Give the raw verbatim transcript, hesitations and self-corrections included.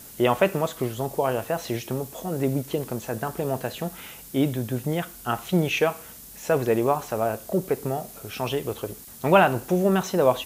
Et en fait, moi, ce que je vous encourage à faire, c'est justement prendre des week-ends comme ça d'implémentation et de devenir un finisher. Ça, vous allez voir, ça va complètement changer votre vie. Donc voilà, donc pour vous remercier d'avoir suivi